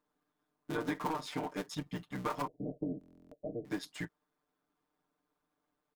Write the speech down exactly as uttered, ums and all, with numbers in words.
La décoration est typique du baroque napolitain avec des stucs.